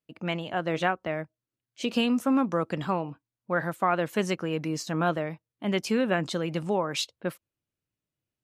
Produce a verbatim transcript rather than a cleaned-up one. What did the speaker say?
like many others out there. She came from a broken home, where her father physically abused her mother, and the two eventually divorced before